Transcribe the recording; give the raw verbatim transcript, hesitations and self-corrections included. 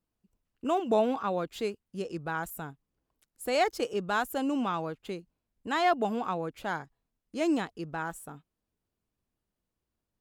no mbɔho awɔtwe yɛ ebaasa. Sɛ yɛkyɛ ebaasa no mu awɔtwe na yɛbɔ ho awɔtwe a yɛnya ebaasa.